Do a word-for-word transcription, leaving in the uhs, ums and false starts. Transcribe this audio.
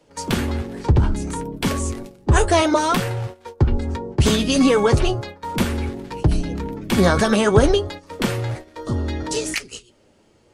Okay, Mom. Can you get in here with me? You know, come here with me?